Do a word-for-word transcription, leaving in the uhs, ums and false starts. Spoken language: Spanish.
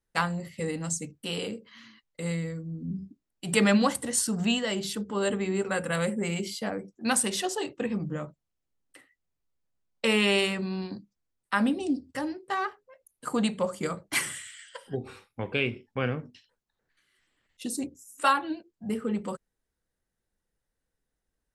canje de no sé qué, eh, y que me muestre su vida y yo poder vivirla a través de ella. ¿Viste? No sé, yo soy, por ejemplo, eh, a mí me encanta Juli Poggio. Uf, ok, bueno. Yo soy fan de Juli Poggio.